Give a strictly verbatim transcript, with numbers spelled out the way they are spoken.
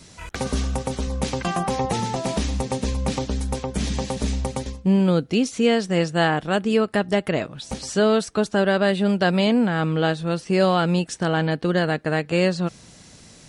Notícies des de Ràdio Capdecreus. Sos Costa Brava, juntament amb l'Associació Amics de la Natura de Cadaqués,